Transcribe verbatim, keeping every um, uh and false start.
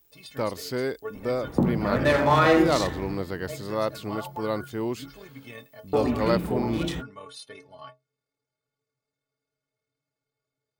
Tercer, de primària. I ara els alumnes d'aquestes edats només podran fer ús del telèfon